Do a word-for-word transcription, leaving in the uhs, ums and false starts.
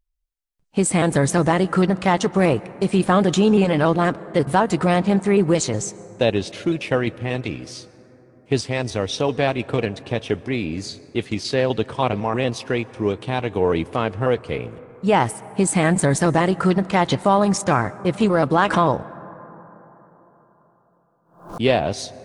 His hands are so bad he couldn't catch a break if he found a genie in an old lamp that vowed to grant him three wishes. That is true, Cherry Panties. His hands are so bad he couldn't catch a breeze if he sailed a catamaran straight through a category five hurricane. Yes, his hands are so bad he couldn't catch a falling star if he were a black hole. Yes,